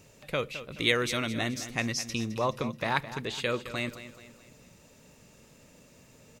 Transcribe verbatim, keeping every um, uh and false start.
coach of the Arizona men's tennis team. Welcome back to the show, Clancy.